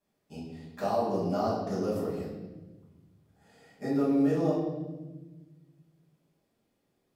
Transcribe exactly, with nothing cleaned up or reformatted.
God will not deliver him. In the middle of